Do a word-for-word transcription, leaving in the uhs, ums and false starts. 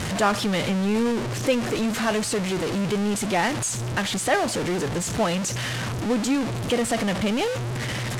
document and you think that you've had a surgery that you didn't need to get, actually several surgeries at this point, would you get a second opinion?